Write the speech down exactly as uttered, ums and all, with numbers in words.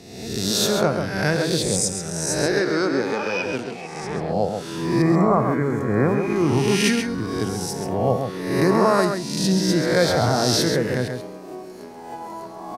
いちにちいっかいしかいっしゅうかんにいっかいしか